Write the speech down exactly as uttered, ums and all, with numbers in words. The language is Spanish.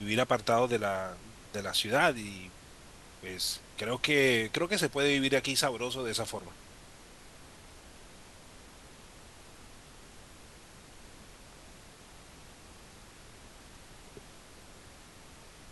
vivir apartado de la, de la ciudad y pues creo que, creo que se puede vivir aquí sabroso de esa forma.